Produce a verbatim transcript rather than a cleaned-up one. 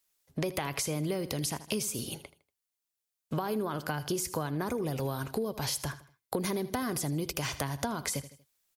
vetääkseen löytönsä esiin. Vainu alkaa kiskoa naruleluaan kuopasta, kun hänen päänsä nytkähtää taakse